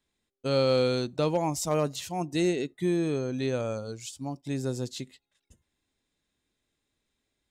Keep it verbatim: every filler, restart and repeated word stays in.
euh, d'avoir un serveur différent dès que les, euh, justement, que les Asiatiques.